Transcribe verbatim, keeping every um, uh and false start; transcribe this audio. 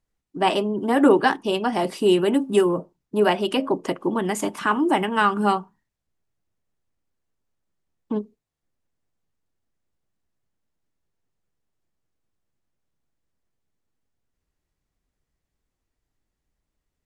Và em nếu được á thì em có thể khìa với nước dừa, như vậy thì cái cục thịt của mình nó sẽ thấm và nó ngon hơn. Ừ.